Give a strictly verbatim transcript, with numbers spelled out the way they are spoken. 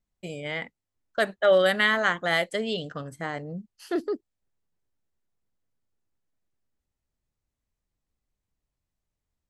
อย่างเงี้ยคนโตก็น่ารักแล้วเจ้าหญิงของฉัน